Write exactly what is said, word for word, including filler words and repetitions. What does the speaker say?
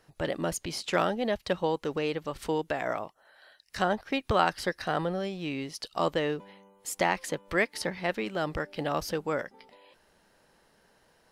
but it must be strong enough to hold the weight of a full barrel. Concrete blocks are commonly used, although stacks of bricks or heavy lumber can also work.